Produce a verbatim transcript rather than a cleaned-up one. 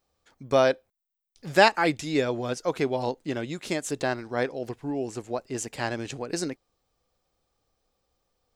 But that idea was, okay, well, you know, you can't sit down and write all the rules of what is a cat image and what isn't a